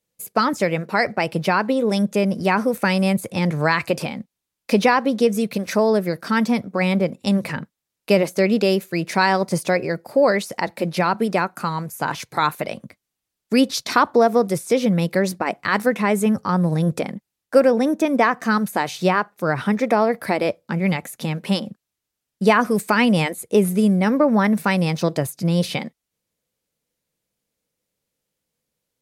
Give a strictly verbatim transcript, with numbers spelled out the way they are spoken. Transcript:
Sponsored in part by Kajabi, LinkedIn, Yahoo Finance, and Rakuten. Kajabi gives you control of your content, brand, and income. Get a thirty-day free trial to start your course at kajabi.com slash profiting. Reach top-level decision makers by advertising on LinkedIn. Go to linkedin.com slash yap for a one hundred dollars credit on your next campaign. Yahoo Finance is the number one financial destination.